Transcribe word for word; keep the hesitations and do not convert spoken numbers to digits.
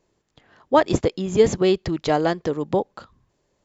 what is the easiest way to Jalan Terubok